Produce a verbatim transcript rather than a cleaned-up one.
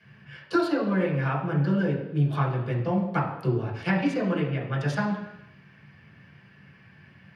เจ้าเซลล์มะเร็งครับมันก็เลยมีความจำเป็นต้องปรับตัวแทนที่เซลล์มะเร็งเนี่ยมันจะสร้าง